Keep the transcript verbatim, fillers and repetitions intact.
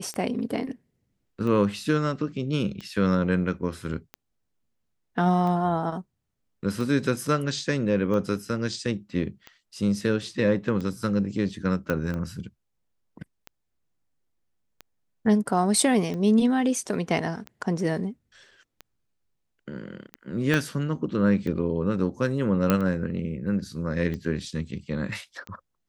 したいみたいな。そう、必要な時に必要な連絡をする。あでそういう雑談がしたいんであれば、雑談がしたいっていう申請をして、相手も雑談ができる時間だったら電話する。あ、なんか面白いね。ミニマリストみたいな感じだね。うん、いや、そんなことないけど、なんでお金にもならないのに、なんでそんなやりとりしなきゃいけない